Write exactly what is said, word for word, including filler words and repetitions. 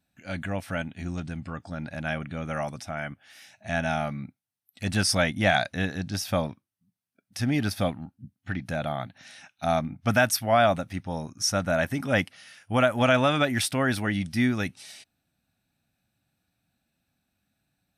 a girlfriend who lived in Brooklyn, and I would go there all the time. And um, it just like, yeah, it, it just felt, to me, it just felt pretty dead on. Um, but that's wild that people said that. I think like what I, what I love about your story is where you do like,